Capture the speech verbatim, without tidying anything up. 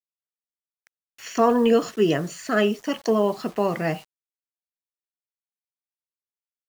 Ffoniwch fi am saith o'r gloch y bore.